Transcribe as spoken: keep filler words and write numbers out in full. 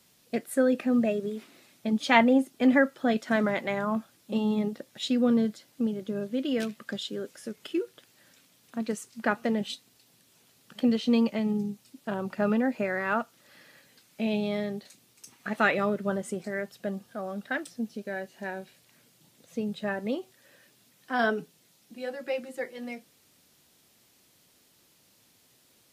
It's Silicone Baby, and Chadney's in her playtime right now, and she wanted me to do a video because she looks so cute. I just got finished conditioning and um, combing her hair out, and I thought y'all would want to see her. It's been a long time since you guys have seen Chadney. Um, the other babies are in there.